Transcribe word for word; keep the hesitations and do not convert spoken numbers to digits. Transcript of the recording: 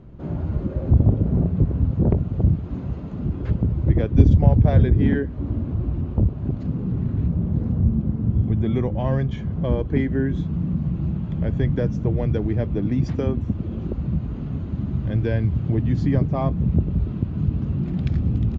We got this small pallet here with the little orange uh, pavers. I think that's the one that we have the least of. And then what you see on top,